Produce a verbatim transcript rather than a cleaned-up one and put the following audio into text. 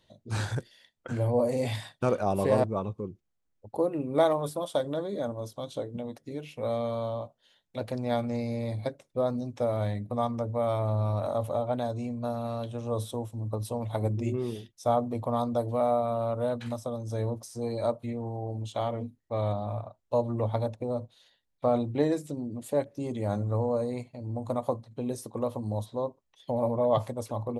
اللي هو ايه. شرقي على فيها غربي على كل. كل، لا انا ما بسمعش اجنبي، انا ما بسمعش اجنبي كتير آه لكن يعني حته بقى ان انت يكون عندك بقى أف- اغاني قديمه، جورج وسوف، ام كلثوم، الحاجات دي. مم. ساعات بيكون عندك بقى راب مثلا زي ويكس، ابيو، مش عارف آه بابلو، حاجات كده. فالبلاي ليست فيها كتير، يعني اللي هو ايه، ممكن اخد البلاي ليست كلها في المواصلات وانا مروح كده اسمع كل